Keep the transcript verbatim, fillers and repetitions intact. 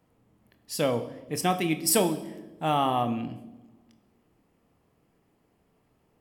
So it's not that you, so, um,